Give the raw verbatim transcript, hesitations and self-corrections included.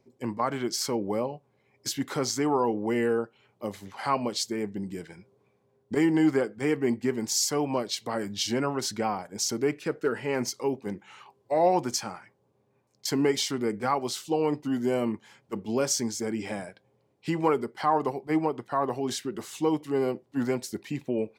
embodied it so well is because they were aware of how much they have been given. They knew that they had been given so much by a generous God. And so they kept their hands open all the time to make sure that God was flowing through them the blessings that he had. He wanted the power of the, they wanted the power of the Holy Spirit to flow through them, through them to the people